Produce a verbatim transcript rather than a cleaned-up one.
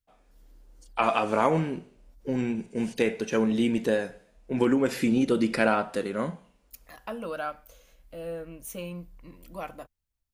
A- avrà un, un- un tetto, cioè un limite, un volume finito di caratteri, no? Allora, ehm, se in- guarda.